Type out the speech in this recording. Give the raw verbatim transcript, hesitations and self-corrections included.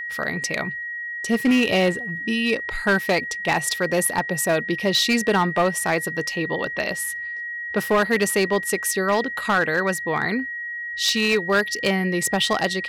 referring to. Tiffany is the perfect guest for this episode because she's been on both sides of the table with this. Before her disabled six-year-old Carter was born, she worked in the special education